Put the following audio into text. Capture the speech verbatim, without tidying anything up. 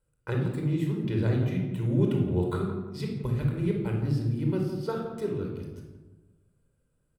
امہ قمیضہ ہنٛد ڈیزاین چھ تیوٗت ووکھٕ ز بہٕ ہیٚکہٕ نہٕ یہ پننہ زندگی منٛز زانٛہہ تہ لٲگتھ۔